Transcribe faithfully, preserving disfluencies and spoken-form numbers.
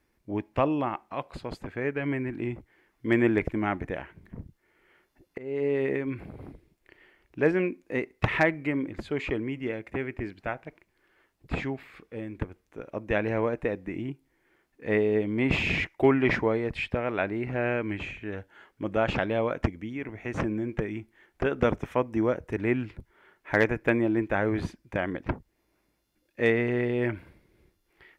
وتطلع اقصى استفادة من الايه من الاجتماع بتاعك. إيه لازم تحجم السوشيال ميديا اكتيفيتيز بتاعتك، تشوف انت بتقضي عليها وقت قد ايه، إيه مش كل شوية تشتغل عليها، مش مضيعش عليها وقت كبير، بحيث ان انت ايه تقدر تفضي وقت للحاجات التانية اللي انت عاوز تعملها. إيه